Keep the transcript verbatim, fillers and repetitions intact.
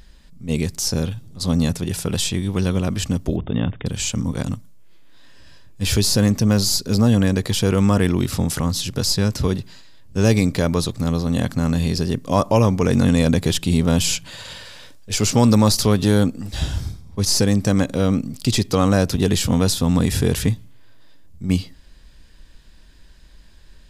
még egyszer az anyját vagy a feleségül, vagy legalábbis ne pótanyát keressen magának. És hogy szerintem ez, ez nagyon érdekes, erről Marie-Louise von Franz is beszélt, hogy leginkább azoknál az anyáknál nehéz egyéb. Alapból egy nagyon érdekes kihívás. És most mondom azt, hogy, hogy szerintem kicsit talán lehet, hogy el is van veszve a mai férfi. Mi?